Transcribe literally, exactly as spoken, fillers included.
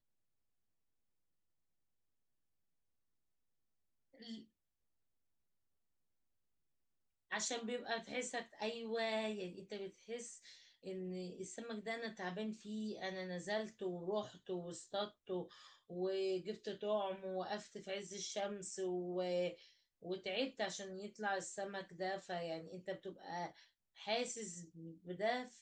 ال- عشان بيبقى تحسك، ايوه، يعني انت بتحس ان السمك ده انا تعبان فيه، انا نزلت ورحت واصطدت وجبت طعم ووقفت في عز الشمس و... وتعبت عشان يطلع السمك ده، فيعني انت بتبقى حاسس بده.